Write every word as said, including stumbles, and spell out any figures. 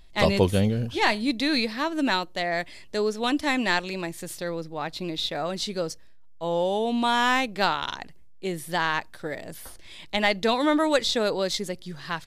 Doppelgangers? Yeah, you do. You have them out there. There was one time Natalie, my sister, was watching a show, and she goes, oh, my God, is that Chris? And I don't remember what show it was. She's like, you have